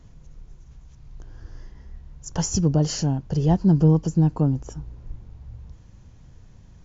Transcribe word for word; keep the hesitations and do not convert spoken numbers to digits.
спасибо большое приятно было познакомиться